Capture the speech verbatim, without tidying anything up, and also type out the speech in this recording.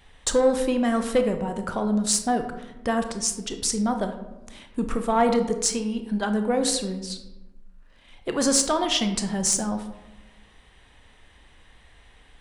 Tall female figure by the column of smoke, doubtless the gypsy mother, who provided the tea and other groceries. It was astonishing to herself